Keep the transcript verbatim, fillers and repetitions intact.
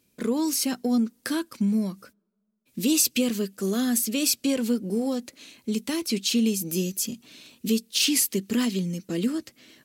Ролся он как мог. Весь первый класс, весь первый год летать учились дети, ведь чистый правильный полет